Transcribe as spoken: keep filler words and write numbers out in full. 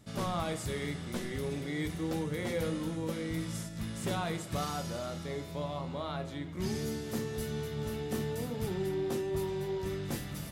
Mas sei que um grito reluz se a espada tem forma de cruz.